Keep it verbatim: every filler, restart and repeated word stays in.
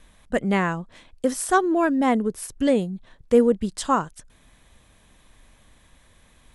But now, if some more men would spling, they would be taught.